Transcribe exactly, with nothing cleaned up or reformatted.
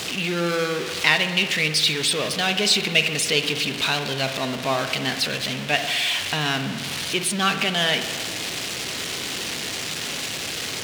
you're adding nutrients to your soils. Now, I guess you can make a mistake if you piled it up on the bark and that sort of thing, but um, it's not going to